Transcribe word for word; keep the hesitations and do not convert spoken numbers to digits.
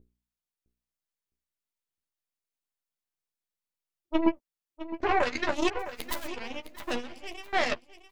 他我就因为这个原因，可能是因为